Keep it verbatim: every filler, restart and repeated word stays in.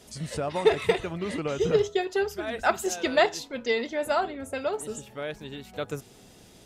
Diesen Server und der kriegt aber nur so Leute. Ich glaube, Jobs mit Absicht gematcht mit denen. Ich weiß auch nicht, was da los ist. Ich, ich weiß nicht, ich glaube, das